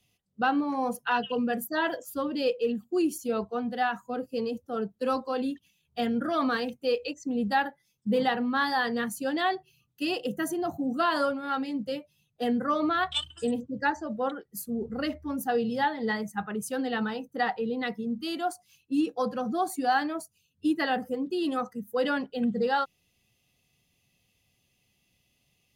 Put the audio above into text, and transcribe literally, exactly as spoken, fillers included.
Vamos a conversar sobre el juicio contra Jorge Néstor Trócoli en Roma, este exmilitar de la Armada Nacional que está siendo juzgado nuevamente en Roma, en este caso por su responsabilidad en la desaparición de la maestra Elena Quinteros y otros dos ciudadanos ítalo-argentinos que fueron entregados